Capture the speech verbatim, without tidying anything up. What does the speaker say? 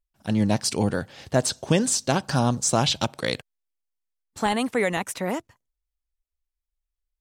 on your next order. That's quince.com slash upgrade. Planning for your next trip?